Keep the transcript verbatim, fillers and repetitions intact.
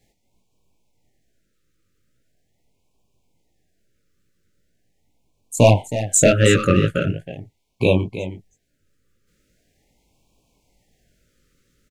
صح صح صح، هي قرية فعلا. جامد جامد.